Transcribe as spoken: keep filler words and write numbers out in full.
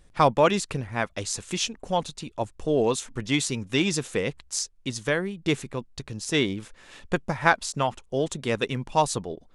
How bodies can have a sufficient quantity of pores for producing these effects is very difficult to conceive, but perhaps not altogether impossible.